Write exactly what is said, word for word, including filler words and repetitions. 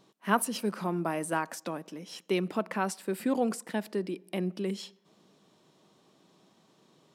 Herzlich willkommen bei Sag's deutlich, dem Podcast für Führungskräfte, die endlich